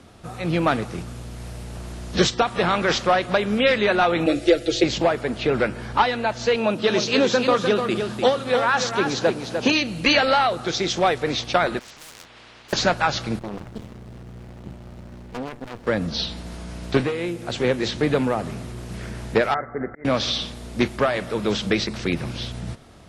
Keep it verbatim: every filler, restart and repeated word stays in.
in humanity. To stop the hunger strike by merely allowing Montiel to see his wife and children. I am not saying Montiel is innocent or guilty. All we are asking is that he be allowed to see his wife and his child. That's not asking for it. Friends, today, as we have this freedom rally, there are Filipinos deprived of those basic freedoms.